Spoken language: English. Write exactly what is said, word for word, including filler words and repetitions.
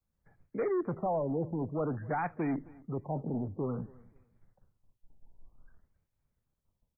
Maybe you could tell our listeners what exactly the company was doing.